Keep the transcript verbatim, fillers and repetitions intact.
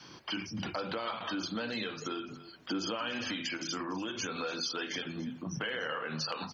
to adopt as many of the design features of religion as they can bear in some